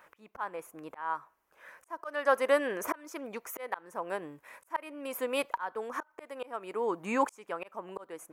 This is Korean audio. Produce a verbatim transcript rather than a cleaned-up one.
비판했습니다. 사건을 저지른 삼십육 세 남성은 살인 미수 및 아동 학대 등의 혐의로 뉴욕시경에 검거됐습니다.